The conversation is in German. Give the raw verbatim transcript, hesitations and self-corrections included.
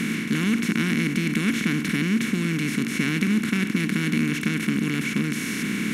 Laut A R D Deutschland Trend holen die Sozialdemokraten ja gerade in Gestalt von Olaf Scholz